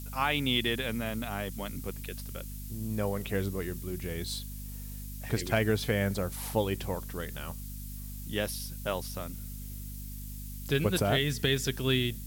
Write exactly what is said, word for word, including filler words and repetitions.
I needed, and then I went and put the kids to bed. No one cares about your Blue Jays. Because Tigers fans are fully torqued right now. Yes, El Son. Didn't What's the that? Jays basically